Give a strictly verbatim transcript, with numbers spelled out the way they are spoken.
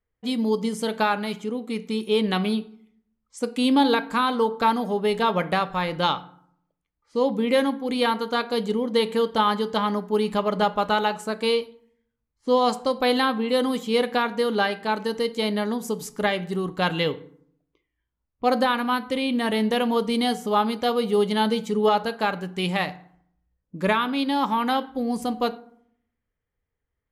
जी मोदी सरकार ने शुरू की ये नवीं स्कीम लखां लोकां नूं होवेगा वड्डा फायदा। सो वीडियो नूं पूरी अंत तक जरूर देखियो तां जो तुहानूं पूरी खबर दा पता लग सके। सो उस तो पहलां वीडियो नूं शेयर कर दिओ, लाइक कर दिओ ते चैनल नूं सबसक्राइब जरूर कर लिओ। प्रधानमंत्री नरेंद्र मोदी ने स्वामित्व योजना की शुरुआत कर दी है। ग्रामीण हुण भू संपत्ति